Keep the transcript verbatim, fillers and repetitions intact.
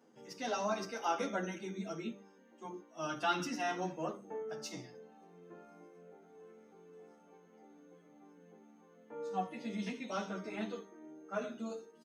इसके अलावा इसके आगे बढ़ने के भी अभी जो चांसेस हैं वो बहुत अच्छे हैं। सिनॉप्टिक सिचुएशन की बात करते हैं तो कल जो